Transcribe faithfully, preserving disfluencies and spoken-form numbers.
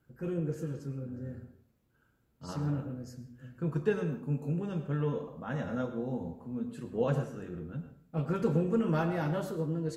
그런 것으로 주로 이제 아. 시간을 보냈습니다. 그럼 그때는 그럼 공부는 별로 많이 안 하고 그러면 주로 뭐 하셨어요 그러면? 아, 그래도 공부는 많이 안 할 수가 없는 것이